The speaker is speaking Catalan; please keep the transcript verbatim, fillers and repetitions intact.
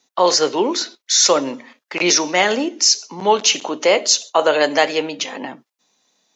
Els adults són crisomèlids molt xicotets o de grandària mitjana.